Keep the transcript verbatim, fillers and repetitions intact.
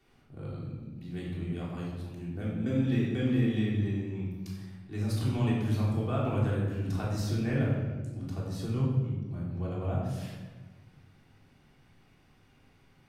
Euh, Bivay Collier, par exemple, même, même, les, même les, les, les, les instruments les plus improbables, on va dire les plus traditionnels, ou traditionnels, ouais, voilà, voilà.